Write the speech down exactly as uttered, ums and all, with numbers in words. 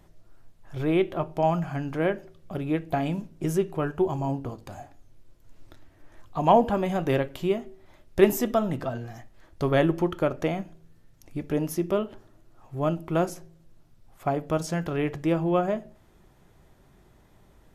Rate upon hundred और ये time is equal to amount होता है। अमाउंट हमें यहाँ दे रखी है, प्रिंसिपल निकालना है तो वैल्यू पुट करते हैं। ये principal one plus five percent rate दिया हुआ है